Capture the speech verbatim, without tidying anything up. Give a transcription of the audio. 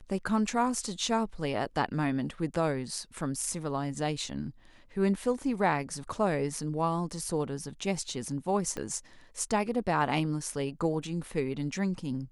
They contrasted sharply at that moment with those from civilization, who in filthy rags of clothes and wild disorders of gestures and voices staggered about aimlessly, gorging food and drinking.